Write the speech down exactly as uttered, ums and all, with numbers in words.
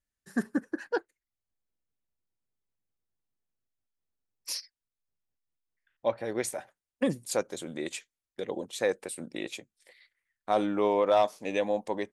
Ok, questa sette su dieci, te lo con- sette su dieci. Allora, vediamo un pochettino.